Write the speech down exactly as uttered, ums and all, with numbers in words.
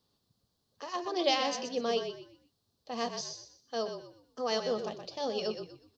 I, I wanted to ask if you might, perhaps, oh, oh, I don't know if I can tell you.